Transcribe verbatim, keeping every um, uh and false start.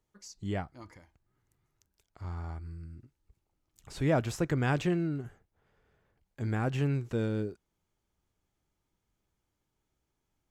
Yeah. Okay. Um. So yeah, just like imagine, imagine the.